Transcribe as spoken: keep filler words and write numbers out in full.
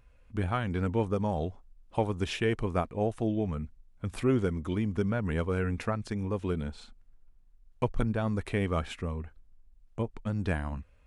Behind and above them all hovered the shape of that awful woman, and through them gleamed the memory of her entrancing loveliness. Up and down the cave I strode, up and down,